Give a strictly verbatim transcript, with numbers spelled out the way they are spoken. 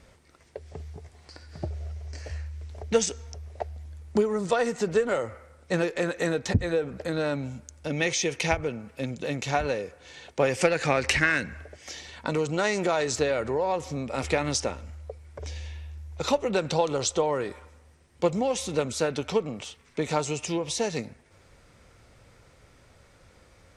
There's, we were invited to dinner in a, in, in a, in a, in a, a makeshift cabin in, in Calais by a fella called Khan. And there was nine guys there. They were all from Afghanistan. A couple of them told their story, but most of them said they couldn't because it was too upsetting.